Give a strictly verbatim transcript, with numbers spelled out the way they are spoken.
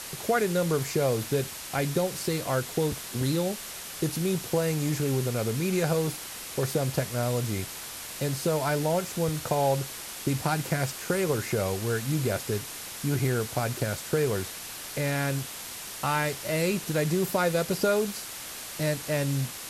quite a number of shows that I don't say are, quote, real. It's me playing usually with another media host or some technology. And so I launched one called the Podcast Trailer Show, where you guessed it, you hear podcast trailers. And I, A, did I do five episodes? And, and